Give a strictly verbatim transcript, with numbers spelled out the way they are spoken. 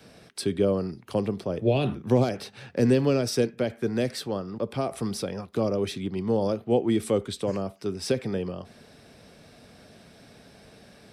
to go and contemplate. One. Right. And then when I sent back the next one, apart from saying, oh, God, I wish you'd give me more, like, what were you focused on after the second email?